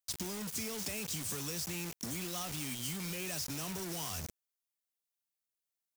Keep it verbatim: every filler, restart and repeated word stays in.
Spoonfield, thank you for listening. We love you. You made us number one.